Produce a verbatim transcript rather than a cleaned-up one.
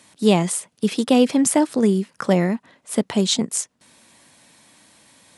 "Yes, if he gave himself leave, Clara," said Patience.